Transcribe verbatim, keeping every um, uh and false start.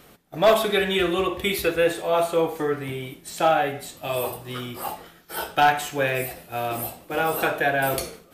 I'm also going to need a little piece of this also for the sides of the back swag, um, but I'll cut that out